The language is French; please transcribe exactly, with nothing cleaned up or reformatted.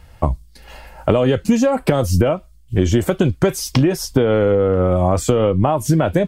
Bon. Alors, il y a plusieurs candidats et j'ai fait une petite liste euh, en ce mardi matin